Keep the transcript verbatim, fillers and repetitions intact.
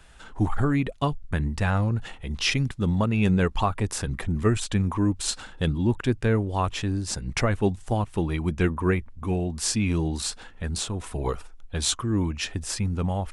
who hurried up and down and chinked the money in their pockets and conversed in groups and looked at their watches and trifled thoughtfully with their great gold seals and so forth, as Scrooge had seen them often.